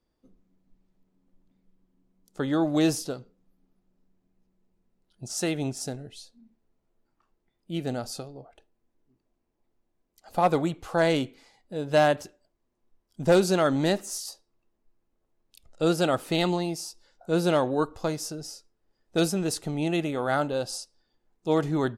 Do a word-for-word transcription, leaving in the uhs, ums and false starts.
for your wisdom in saving sinners, even us, O Lord. Father, we pray that those in our midst, those in our families, those in our workplaces, those in this community around us, Lord, who are